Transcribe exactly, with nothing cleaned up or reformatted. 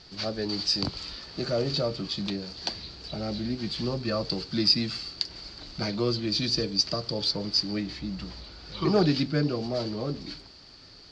you have anything, you can reach out to Chidera. And I believe it will not be out of place if, by God's grace, you say, if you start up something where if you do. You know, they depend on man. Right?